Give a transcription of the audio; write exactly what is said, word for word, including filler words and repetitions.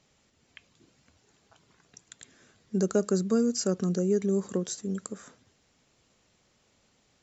да как избавиться от надоедливых родственников